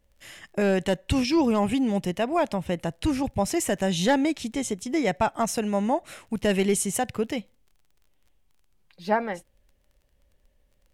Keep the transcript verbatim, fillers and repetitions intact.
Euh, t'as toujours eu envie de monter ta boîte, en fait. T'as toujours pensé, ça t'a jamais quitté cette idée. Il n'y a pas un seul moment où t'avais laissé ça de côté. Jamais.